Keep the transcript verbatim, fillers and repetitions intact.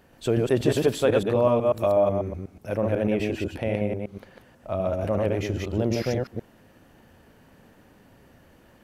So it just fits like a glove. Um, I don't have any issues with pain. Uh, I don't have issues with limb shrink.